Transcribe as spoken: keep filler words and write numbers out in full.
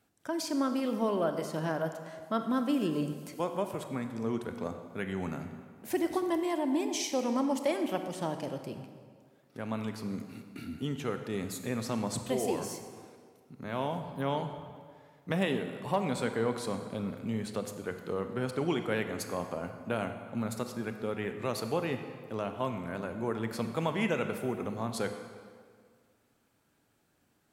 Kanske man vill hålla det så här att man, man vill inte. Var, varför ska man inte vilja utveckla regionen? För det kommer mera människor och man måste ändra på saker och ting. Ja, man är liksom inkört i en och samma spår. Precis. Ja, ja. Men hej, Hangö söker ju också en ny stadsdirektör. Behövs det olika egenskaper där? Om man är stadsdirektör i Raseborg eller Hangö? Eller går det liksom, kan man vidare befordra de ansökningarna?